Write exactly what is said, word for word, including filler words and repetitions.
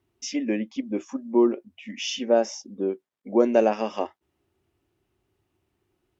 domicile de l'équipe de football du Chivas de Guadalajara.